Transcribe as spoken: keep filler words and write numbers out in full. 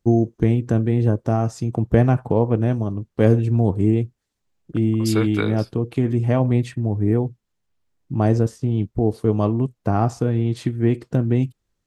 O Pen também já tá assim com o pé na cova, né, mano? Perto de morrer. Com E não é à certeza. toa que ele realmente morreu. Mas assim, pô, foi uma lutaça e a gente vê que também.